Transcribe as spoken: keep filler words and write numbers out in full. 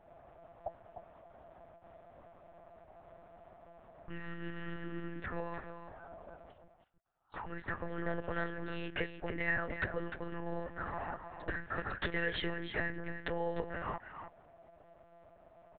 うーんとそういった女の子なのに結婚で会ったことのなんか好きな人みたいなのと